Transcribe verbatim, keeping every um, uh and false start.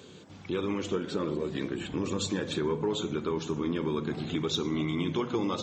Я думаю, что, Александр Владимирович, нужно снять все вопросы для того, чтобы не было каких-либо сомнений не только у нас,